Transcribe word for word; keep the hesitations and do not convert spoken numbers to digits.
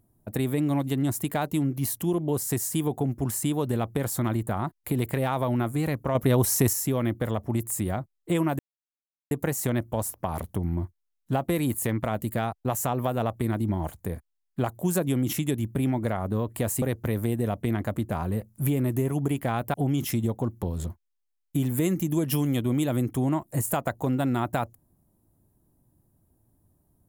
Altri vengono diagnosticati un disturbo ossessivo-compulsivo della personalità che le creava una vera e propria ossessione per la pulizia e una depressione postpartum. La perizia in pratica la salva dalla pena di morte. L'accusa di omicidio di primo grado, che a Sigore prevede la pena capitale, viene derubricata omicidio colposo. Il ventidue giugno duemilaventuno è stata condannata a